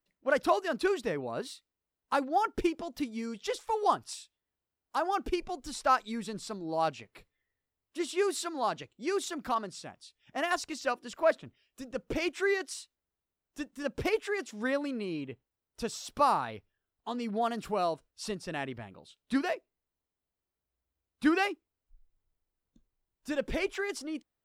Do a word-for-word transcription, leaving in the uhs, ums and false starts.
what I told you on Tuesday was, I want people to use, just for once, I want people to start using some logic. Just use some logic. Use some common sense. And ask yourself this question. Did the Patriots, did, did the Patriots really need to spy on the one and twelve Cincinnati Bengals? Do they? Do they? Do the Patriots need